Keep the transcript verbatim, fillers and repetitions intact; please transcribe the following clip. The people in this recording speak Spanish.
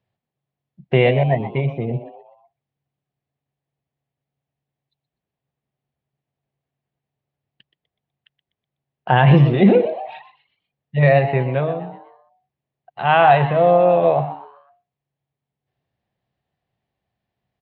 Sí, Elementy, sí. Ay, sí. Yo iba a decir no. Ah, eso.